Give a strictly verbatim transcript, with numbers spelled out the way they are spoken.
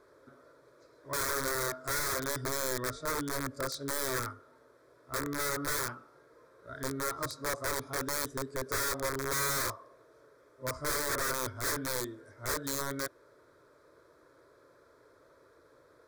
وعلى آله وسلم تسليما. أما بعد، فإن أصدق الحديث كتاب الله، وخير الهدي هدي